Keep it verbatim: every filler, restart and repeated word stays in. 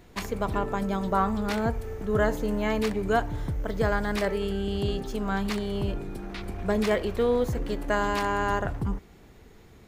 Masih bakal panjang banget durasinya. Ini juga perjalanan dari Cimahi Banjar itu sekitar